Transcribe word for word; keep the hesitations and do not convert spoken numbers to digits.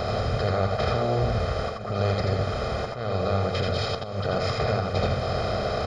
There are two related paralanguages on the planet.